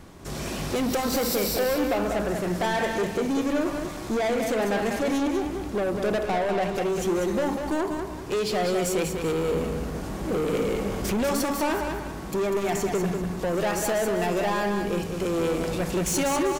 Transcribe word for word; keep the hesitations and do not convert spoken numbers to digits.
Entonces, hoy vamos a presentar este libro y a él se van a referir la doctora Paola Scarinci del Bosco. Ella es este, eh, filósofa, tiene, así que podrá ser una gran este, reflexión